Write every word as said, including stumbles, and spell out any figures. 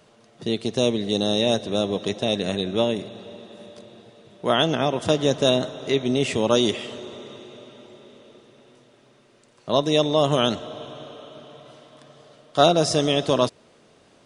في كتاب الجنايات باب قتال أهل البغي. وعن عرفجة ابن شريح رضي الله عنه قال سمعت رسول